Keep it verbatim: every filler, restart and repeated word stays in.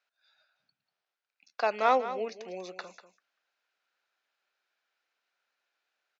канал мульт музыка